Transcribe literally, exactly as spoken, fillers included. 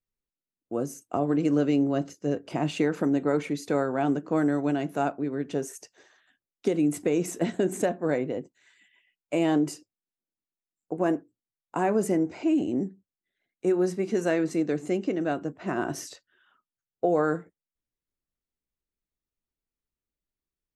was already living with the cashier from the grocery store around the corner when I thought we were just getting space and separated. And when I was in pain, it was because I was either thinking about the past or